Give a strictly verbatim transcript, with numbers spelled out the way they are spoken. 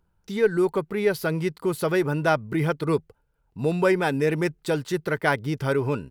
भारतीय लोकप्रिय सङ्गीतको सबैभन्दा बृहत् रूप मुम्बईमा निर्मित चलचित्रका गीतहरू हुन्।